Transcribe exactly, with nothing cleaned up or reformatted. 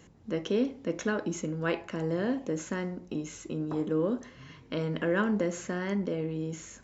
okay the cloud is in white colour the sun is in yellow and around the sun there is